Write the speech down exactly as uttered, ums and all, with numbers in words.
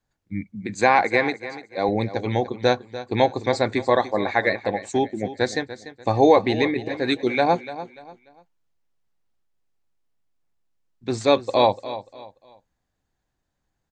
م- بتزعق جامد، او انت في الموقف ده، في موقف مثلا في فرح ولا حاجه، انت مبسوط ومبتسم، فهو بيلم الداتا دي كلها. بالظبط اه.